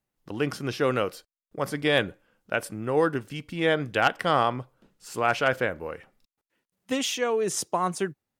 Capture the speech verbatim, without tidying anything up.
The link's in the show notes. Once again, that's nordvpn.com slash ifanboy. This show is sponsored